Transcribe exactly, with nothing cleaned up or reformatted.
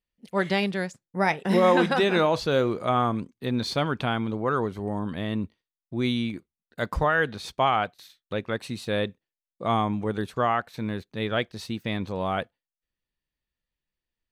Or dangerous. Right. Well, we did it also um, in the summertime when the water was warm, and we acquired the spots, like Lexi said, um, where there's rocks and there's they like the sea fans a lot.